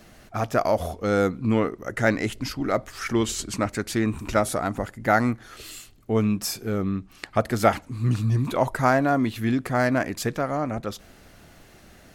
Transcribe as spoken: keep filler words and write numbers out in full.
hatte auch äh, nur keinen echten Schulabschluss, ist nach der zehnten Klasse einfach gegangen und ähm, hat gesagt, mich nimmt auch keiner, mich will keiner et cetera. Und hat das